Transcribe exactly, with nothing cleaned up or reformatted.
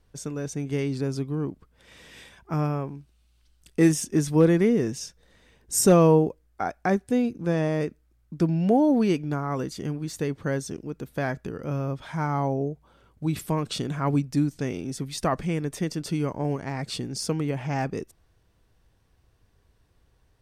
less and less engaged as a group. Um, is is what it is. So I, I think that the more we acknowledge and we stay present with the factor of how we function, how we do things, if you start paying attention to your own actions, some of your habits,